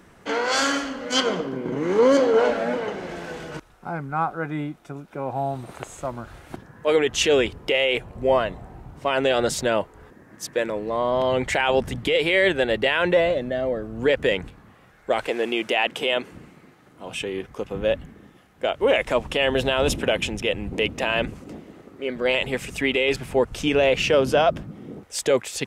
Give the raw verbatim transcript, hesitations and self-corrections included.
I am not ready to go home this summer. Welcome to Chile, day one. Finally on the snow. It's been a long travel to get here, then a down day, and now we're ripping. Rocking the new dad cam. I'll show you a clip of it. Got, we got a couple cameras now. This production's getting big time. Me and Brant here for three days before Kile shows up. Stoked to